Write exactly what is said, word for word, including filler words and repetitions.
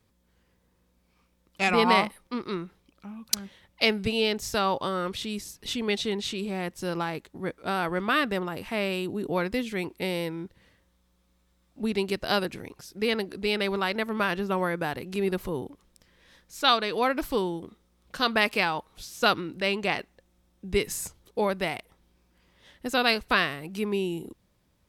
At then all? That, mm-mm. Oh, okay. And then so um she's she mentioned she had to like re- uh, remind them like, hey, we ordered this drink and we didn't get the other drinks. Then then they were like, never mind, just don't worry about it. Give me the food. So they ordered the food, come back out, something they ain't got this or that. And so they fine, give me